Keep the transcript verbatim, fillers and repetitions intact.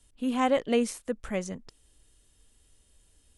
He had at least the present.